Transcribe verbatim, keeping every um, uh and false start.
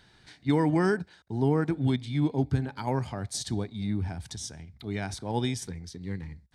your word. Lord, would you open our hearts to what you have to say? We ask all these things in your name.